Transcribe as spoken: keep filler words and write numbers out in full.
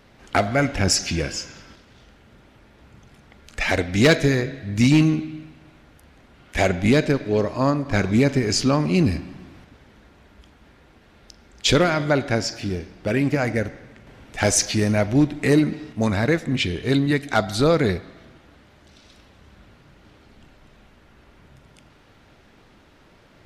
اول تزکیه است. تربیت دین، تربیت قرآن، تربیت اسلام اینه. چرا اول تزکیه؟ برای اینکه اگر تزکیه نبود علم منحرف میشه. علم یک ابزاره.